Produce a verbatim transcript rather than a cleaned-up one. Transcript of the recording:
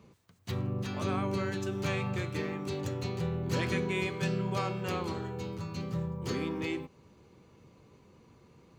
One hour to make a game. Make a game in one hour. We need